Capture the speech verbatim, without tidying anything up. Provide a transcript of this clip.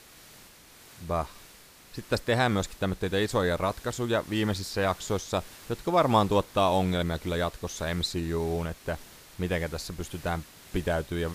Bah. Sitten tässä tehdään myöskin tämmöitä isoja ratkaisuja viimeisissä jaksoissa, jotka varmaan tuottaa ongelmia kyllä jatkossa M C U:un, että mitenkä tässä pystytään pitäytyä ja